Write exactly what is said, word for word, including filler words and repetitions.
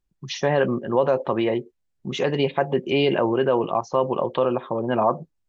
مش فاهم الوضع الطبيعي، ومش قادر يحدد ايه الاورده والاعصاب والاوتار اللي حوالين العظم.